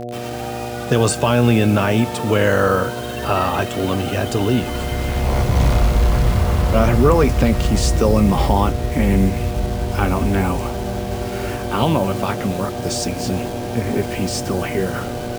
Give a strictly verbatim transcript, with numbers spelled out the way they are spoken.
There was finally a night where uh, I told him he had to leave. I really think he's still in the haunt, and I don't know. I don't know if I can work this season if he's still here.